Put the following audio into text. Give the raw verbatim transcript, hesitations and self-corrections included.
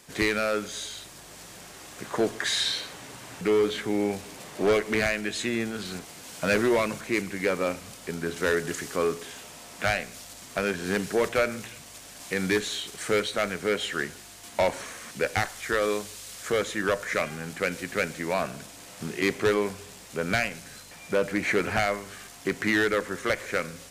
Entertainers, the cooks, those who worked behind the scenes, and everyone who came together in this very difficult time. And it is important in this first anniversary of the actual first eruption in twenty twenty-one, on April the ninth, that we should have a period of reflection